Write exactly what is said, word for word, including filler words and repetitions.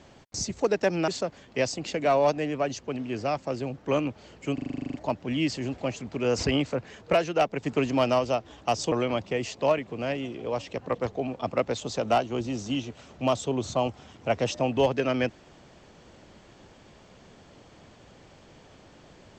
Se for determinado isso, é assim que chegar a ordem, ele vai disponibilizar, fazer um plano junto com a polícia, junto com a estrutura da CEINFRA, para ajudar a Prefeitura de Manaus a, a esse problema que é histórico, né? E eu acho que a própria, a própria sociedade hoje exige uma solução para a questão do ordenamento.